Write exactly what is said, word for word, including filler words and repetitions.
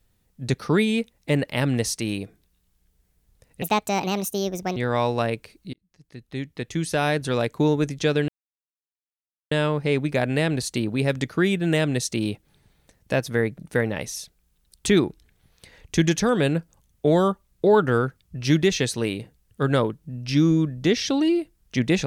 Decree an amnesty. Is that uh, an amnesty? It was when you're all like, the, the, the two sides are like cool with each other now. Hey, we got an amnesty. We have decreed an amnesty. That's very, very nice. Two, to determine or order judiciously. Or no, judicially? Judicially.